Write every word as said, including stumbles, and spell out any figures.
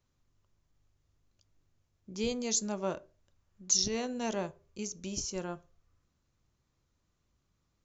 денежного дженнера из бисера